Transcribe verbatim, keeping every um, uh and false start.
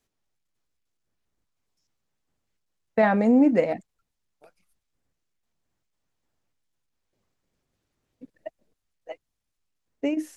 Tenho a mínima ideia. Seis